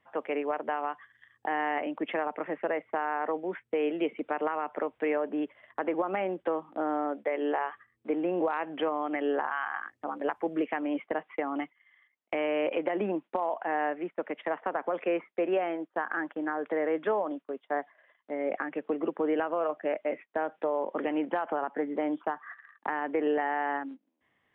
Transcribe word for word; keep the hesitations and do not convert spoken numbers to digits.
che riguardava eh, in cui c'era la professoressa Robustelli e si parlava proprio di adeguamento eh, del, del linguaggio nella, insomma, nella pubblica amministrazione. Eh, e da lì un po', eh, visto che c'era stata qualche esperienza anche in altre regioni, poi c'è eh, anche quel gruppo di lavoro che è stato organizzato dalla presidenza eh, del,